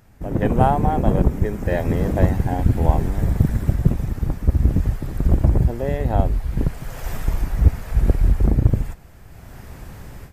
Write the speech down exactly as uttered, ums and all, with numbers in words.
มันเห็นล้ามากเราก็กินแตงนี้ไปหาขวามทะเลครับ